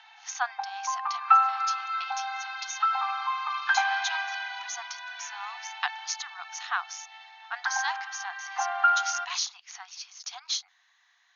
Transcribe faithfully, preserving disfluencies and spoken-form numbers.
Sunday, September thirtieth, eighteen seventy-seven. Two gentlemen presented themselves at Mister Rook's house under circumstances which especially excited his attention.